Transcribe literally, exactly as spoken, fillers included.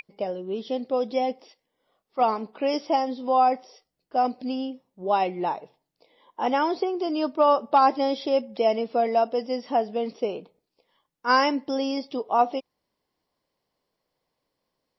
television projects from Chris Hemsworth's company Wildlife. Announcing the new pro- partnership, Jennifer Lopez's husband said, "I'm pleased to officially